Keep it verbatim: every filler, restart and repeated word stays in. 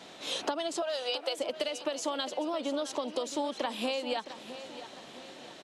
También hay sobrevivientes, tres personas. Uno de ellos nos contó su tragedia.